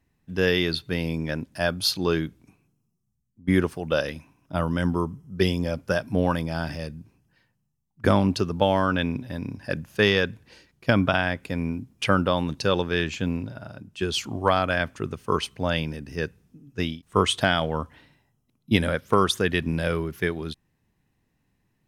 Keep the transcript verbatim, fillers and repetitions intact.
day as being an absolute beautiful day. I remember being up that morning. I had gone to the barn and, and had fed, come back and turned on the television uh, just right after the first plane had hit the first tower. You know, at first they didn't know if it was